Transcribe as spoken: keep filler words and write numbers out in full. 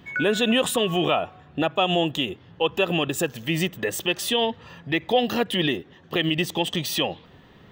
L'ingénieur Sanvoura n'a pas manqué, au terme de cette visite d'inspection, de congratuler Prémidis Construction